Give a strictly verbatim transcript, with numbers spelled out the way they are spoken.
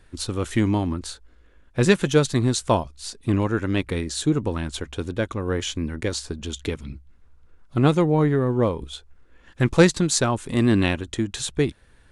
of a few moments, as if adjusting his thoughts in order to make a suitable answer to the declaration their guest had just given. Another warrior arose, and placed himself in an attitude to speak.